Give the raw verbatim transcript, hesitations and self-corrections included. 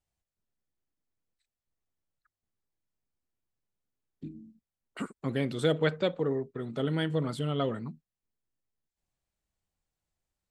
Ok, entonces apuesta por preguntarle más información a Laura, ¿no?